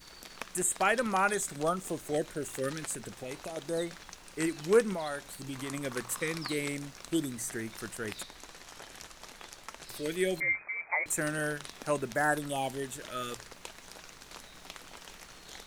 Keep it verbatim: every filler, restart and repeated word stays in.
Despite a modest one for four performance at the plate that day, it would mark the beginning of a ten-game hitting streak for Trea. For the over, Turner held a batting average of